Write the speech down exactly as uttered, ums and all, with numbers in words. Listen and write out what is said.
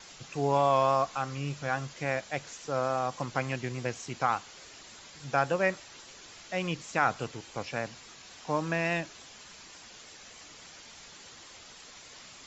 il tuo amico e anche ex uh, compagno di università, da dove è iniziato tutto? Cioè, come